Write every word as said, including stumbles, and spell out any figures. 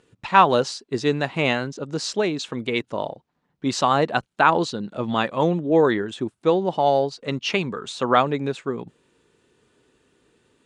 The palace is in the hands of the slaves from Gaethal, beside a thousand of my own warriors who fill the halls and chambers surrounding this room.